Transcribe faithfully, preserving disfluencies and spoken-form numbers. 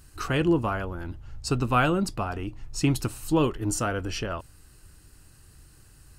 Cradle a violin so the violin's body seems to float inside of the shell.